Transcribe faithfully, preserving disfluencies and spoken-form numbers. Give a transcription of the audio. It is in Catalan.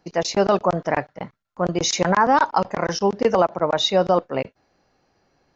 tramitació del contracte, condicionada al que resulti de l'aprovació del plec.